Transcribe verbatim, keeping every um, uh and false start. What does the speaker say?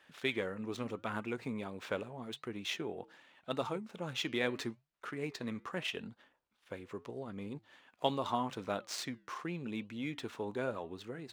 figure and was not a bad-looking young fellow, I was pretty sure, and the hope that I should be able to create an impression, favourable, I mean, on the heart of that supremely beautiful girl was very